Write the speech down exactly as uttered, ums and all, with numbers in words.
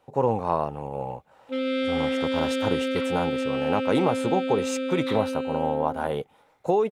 心があの、その人たらしたる秘訣なんでしょうね。なんか今すごくこれしっくりきました、この話題。こういっ